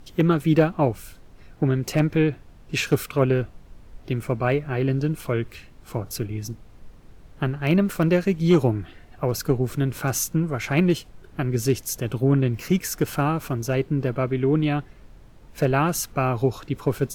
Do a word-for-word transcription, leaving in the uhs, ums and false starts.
immer wieder auf, um im Tempel die Schriftrolle dem vorbeieilenden Volk vorzulesen. An einem von der Regierung ausgerufenen Fasten, wahrscheinlich angesichts der drohenden Kriegsgefahr von Seiten der Babylonier, verlas Baruch die Prophetie